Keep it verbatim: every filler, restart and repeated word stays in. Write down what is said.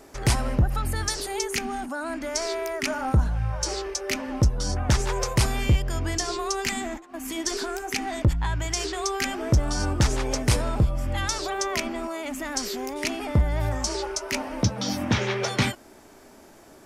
And we went from seventeen to a rendezvous. Wake up in the morning, I see the concept. I've been ignoring what I'm with you. Stop right, no, it's not fair.